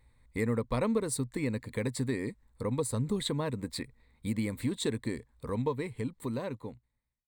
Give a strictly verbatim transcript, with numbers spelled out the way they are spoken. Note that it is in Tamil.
என்னோட பரம்பர சொத்து எனக்கு கிடைச்சது ரொம்ப சந்தோஷமா இருந்துச்சு. இது என் ஃப்யூச்சருக்கு ரொம்பவே ஹெல்ப்ஃபுல்லா இருக்கும்.